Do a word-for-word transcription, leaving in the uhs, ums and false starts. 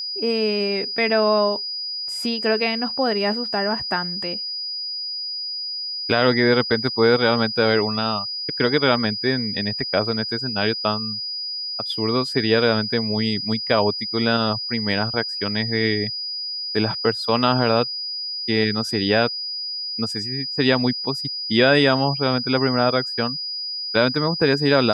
Eh, pero sí, creo que nos podría asustar bastante. Claro que de repente puede realmente haber una, yo creo que realmente en, en este caso, en este escenario tan absurdo, sería realmente muy, muy caótico las primeras reacciones de, de las personas, ¿verdad? Que no sería, no sé si sería muy positiva, digamos, realmente la primera reacción. Realmente me gustaría seguir hablando.